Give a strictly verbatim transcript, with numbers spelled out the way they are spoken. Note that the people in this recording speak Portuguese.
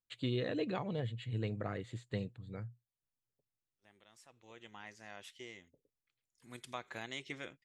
Acho que é legal, né, a gente relembrar esses tempos, né? Lembrança boa demais, né? Eu acho que muito bacana e que